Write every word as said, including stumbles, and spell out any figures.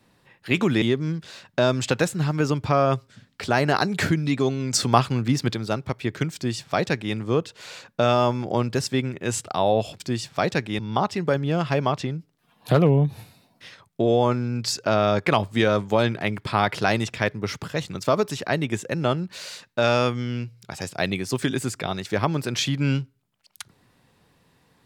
regulär geben. Ähm, stattdessen haben wir so ein paar kleine Ankündigungen zu machen, wie es mit dem Sandpapier künftig weitergehen wird. Ähm, und deswegen ist auch künftig weitergehen Martin bei mir. Hi Martin. Hallo. Und äh, genau, wir wollen ein paar Kleinigkeiten besprechen. Und zwar wird sich einiges ändern. Ähm, was heißt einiges? So viel ist es gar nicht. Wir haben uns entschieden,